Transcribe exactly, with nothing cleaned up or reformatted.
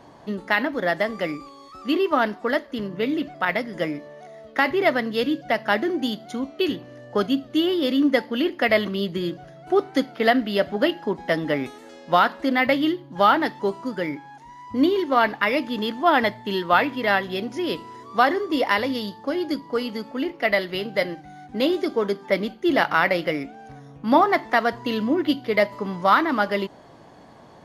கனவு ரதங்கள், விரிவான் குளத்தின் வெள்ளிப் படகுகள், கதிரவன் எரித்த கடுந்தீ சூட்டில் கொதித்தே எரிந்த குளிர்கடல் மீது பூத்து கிளம்பிய புகைக்கூட்டங்கள், வாத்து நடையில் வான கொக்குகள், நீல்வான் அழகி நிர்வாணத்தில் வாழ்கிறாள் என்றே வருந்தி அலையை கொய்து கொய்து குளிர்கடல் வேந்தன் நெய்து கொடுத்த நித்தில ஆடைகள், மோனத்தவத்தில் மூழ்கி கிடக்கும் வானமகளின்